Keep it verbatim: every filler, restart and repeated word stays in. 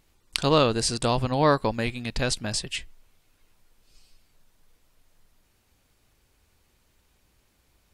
Hello, this is Dolphin Oracle making a test message.